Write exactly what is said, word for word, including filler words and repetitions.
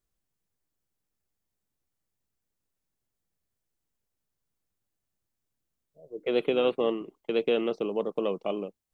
كده كده اصلا كده كده الناس اللي بره كلها بتعلق.